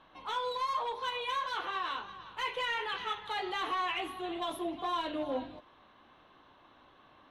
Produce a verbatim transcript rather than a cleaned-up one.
الله خيرها أكان حقا لها عز وسلطان